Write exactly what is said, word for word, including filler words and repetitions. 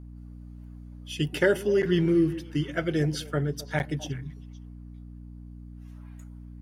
She carefully removed the evidence from its packaging.